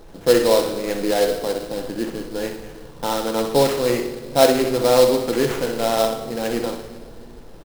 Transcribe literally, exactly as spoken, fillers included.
three guys in the N B A that play the same position as me. Um, and unfortunately, Paddy isn't available for this, and uh, you know he's